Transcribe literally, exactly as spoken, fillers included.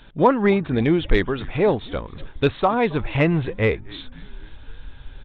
One reads in the newspapers of hailstones the size of hens' eggs.